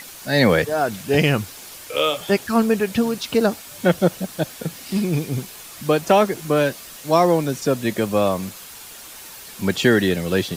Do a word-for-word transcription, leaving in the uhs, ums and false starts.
Anyway. God damn. Ugh. They call me the two-inch killer. But talk. But while we're on the subject of um, maturity in a relationship.